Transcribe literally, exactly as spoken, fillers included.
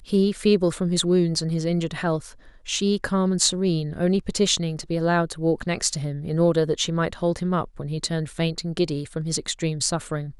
he feeble from his wounds and his injured health, she calm and serene, only petitioning to be allowed to walk next to him in order that she might hold him up when he turned faint and giddy from his extreme suffering.